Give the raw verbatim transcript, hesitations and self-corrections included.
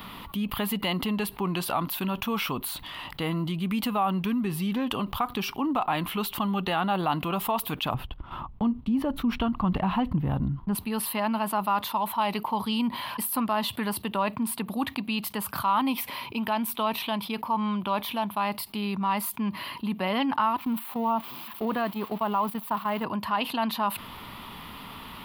die Präsidentin des Bundesamts für Naturschutz. Denn die Gebiete waren dünn besiedelt und praktisch unbeeinflusst von moderner Land- oder Forstwirtschaft. Und dieser Zustand konnte erhalten werden. Das Biosphärenreservat Schorfheide-Chorin ist zum Beispiel das bedeutendste Brutgebiet des Kranichs in ganz Deutschland. Hier kommen deutschlandweit die meisten Libellenarten vor oder die Oberlausitzer Heide- und Teichlandschaft.